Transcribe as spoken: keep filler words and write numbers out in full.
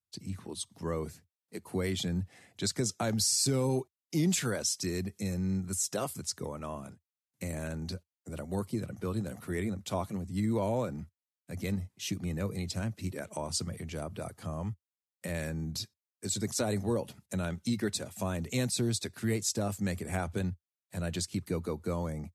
equals growth equation, just because I'm so interested in the stuff that's going on and that I'm working, that I'm building, that I'm creating, that I'm talking with you all. And again, shoot me a note anytime, Pete at awesome at your job dot com. And it's an exciting world. And I'm eager to find answers, to create stuff, make it happen. And I just keep go, go, going.